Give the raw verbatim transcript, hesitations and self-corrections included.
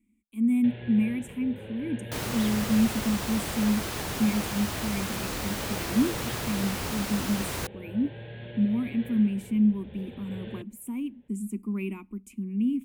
And then Maritime Career Day. We're going to be hosting Maritime Career Day again, and it will be in the spring. More information will be on our website. This is a great opportunity